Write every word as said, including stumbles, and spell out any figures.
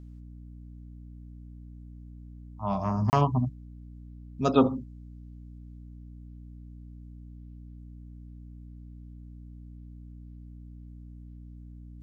हाँ हाँ हाँ हाँ। मतलब,